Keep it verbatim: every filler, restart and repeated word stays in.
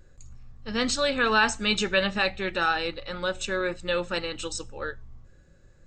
Eventually her last major benefactor died and left her with no financial support.